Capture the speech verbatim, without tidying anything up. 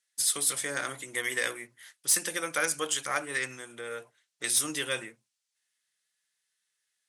سويسرا فيها أماكن جميلة أوي، بس أنت كده أنت عايز بادجت عالية لأن ال- الزون دي غالية.